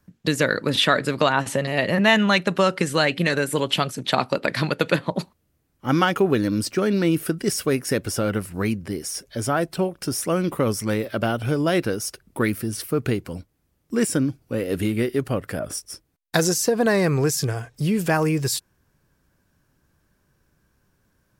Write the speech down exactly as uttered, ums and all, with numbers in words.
dessert with shards of glass in it. And then like the book is like, you know, those little chunks of chocolate that come with the bill. I'm Michael Williams. Join me for this week's episode of Read This as I talk to Sloane Crosley about her latest, Grief is for People. Listen wherever you get your podcasts. As a seven a.m. listener, you value the